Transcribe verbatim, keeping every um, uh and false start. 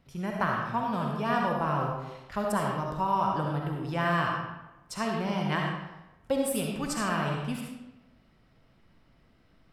ที่หน้าต่างห้องนอนย่าเบาๆเข้าใจว่าพ่อลงมาดูย่าใช่แน่นะเป็นเสียงผู้ชายที่